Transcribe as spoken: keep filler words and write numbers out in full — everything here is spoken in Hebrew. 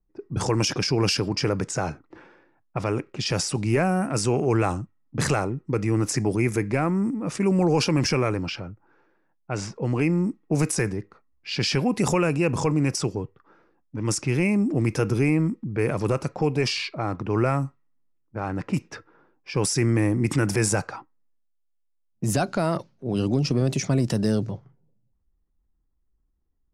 בכל מה שקשור לשירות שלה בצה"ל. אבל כשהסוגיה הזו עולה, בכלל, בדיון הציבורי, וגם אפילו מול ראש הממשלה למשל, אז אומרים, ובצדק, ששירות יכול להגיע בכל מיני צורות, ומזכירים ומתהדרים בעבודת הקודש הגדולה והענקית, שעושים מתנדבי זק"א. זק"א הוא ארגון שבאמת יש מה להתהדר בו.